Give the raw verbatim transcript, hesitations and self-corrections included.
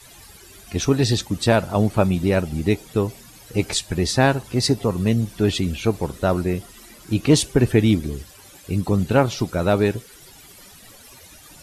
que sueles escuchar a un familiar directo expresar que ese tormento es insoportable y que es preferible encontrar su cadáver